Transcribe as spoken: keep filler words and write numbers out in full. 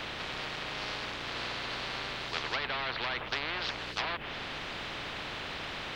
With radars like these, our